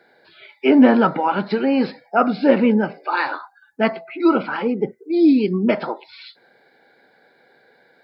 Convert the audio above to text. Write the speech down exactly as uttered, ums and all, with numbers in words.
In their laboratories, observing the fire that purified the metals.